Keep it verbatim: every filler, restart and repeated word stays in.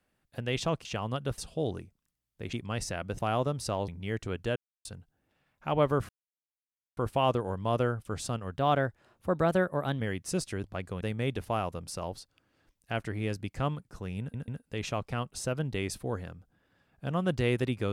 And they shall, shall not defile holy. They keep my Sabbath, defile themselves near to a dead person. However, for father or mother, for son or daughter, for brother or unmarried sister, by going they may defile themselves. After he has become clean, they shall count seven days for him. And on the day that he goes